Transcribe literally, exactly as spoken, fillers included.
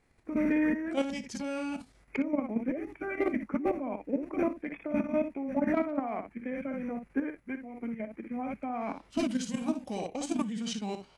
こんにちは。今日は午前中より雲が多くなってきたなと思いながら自転車に乗ってレポートにやってきました。そうですね、なんか朝の日差しが